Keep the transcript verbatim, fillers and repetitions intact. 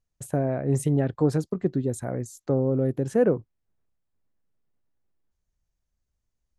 hasta enseñar cosas porque tú ya sabes todo lo de tercero.